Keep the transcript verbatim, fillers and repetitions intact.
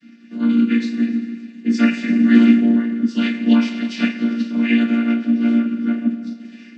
One of the big screen. It's actually really boring. It's like watching a checklist. Oh yeah, that happens, that happens, that happens.